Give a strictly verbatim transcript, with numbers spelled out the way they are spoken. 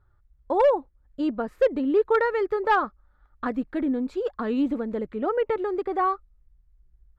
ఓ! ఈ బస్సు ఢిల్లీ కూడా వెళ్తుందా? అదిక్కడి నుంచి ఐదు వందల కిలోమీటర్లు ఉంది కదా?